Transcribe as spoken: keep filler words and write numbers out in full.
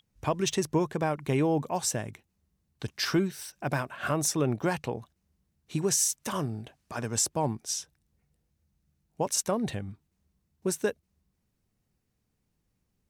published his book about Georg Osseg, The Truth About Hansel and Gretel, he was stunned by the response. What stunned him was that